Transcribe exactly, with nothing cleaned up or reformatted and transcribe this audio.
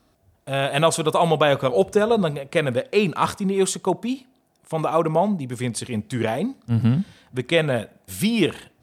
Uh, en als we dat allemaal bij elkaar optellen, dan kennen we één achttiende-eeuwse kopie van de oude man. Die bevindt zich in Turijn. Mm-hmm. We kennen vier